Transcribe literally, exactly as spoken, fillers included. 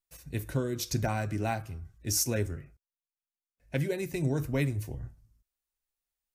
if courage to die be lacking, is slavery. Have you anything worth waiting for?